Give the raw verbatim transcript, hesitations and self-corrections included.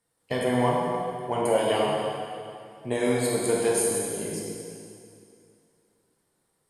Everyone, when they're young, knows what the destiny is.